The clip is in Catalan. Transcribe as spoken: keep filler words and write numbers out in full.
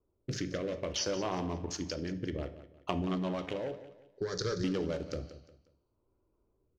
i ficar la parcel·la amb aprofitament privat, amb una nova clau quatre d'illa oberta.